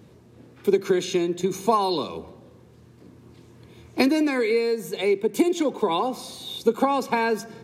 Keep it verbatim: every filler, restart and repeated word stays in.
for the Christian to follow. And then there is a potential cross. The cross has